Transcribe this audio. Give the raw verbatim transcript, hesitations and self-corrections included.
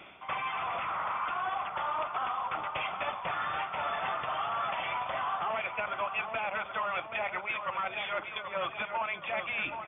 All right, it's time to go inside her story with Jackie Weed from our New York studios. Good morning, Jackie.